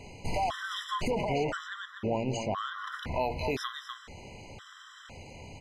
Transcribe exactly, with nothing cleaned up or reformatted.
One shot. Oh, please.